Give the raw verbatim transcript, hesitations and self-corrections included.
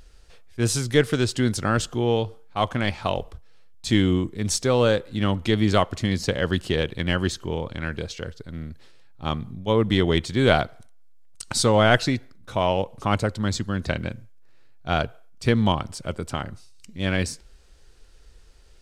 if this is good for the students in our school, how can I help to instill it, you know, give these opportunities to every kid in every school in our district? And um, what would be a way to do that? So I actually call, contacted my superintendent, uh, Tim Mons at the time. And I